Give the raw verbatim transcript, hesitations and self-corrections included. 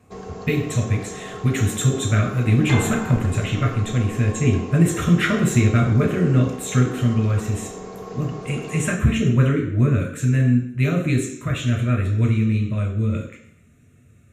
big topics which was talked about at the original SMAC conference actually back in twenty thirteen, and this controversy about whether or not stroke thrombolysis, well, it, it's that question of whether it works, and then the obvious question after that is, what do you mean by work?